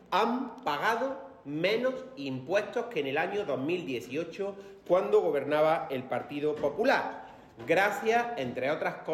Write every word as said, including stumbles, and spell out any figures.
han pagado menos impuestos que en el año dos mil dieciocho, cuando gobernaba el Partido Popular, gracias, entre otras cosas,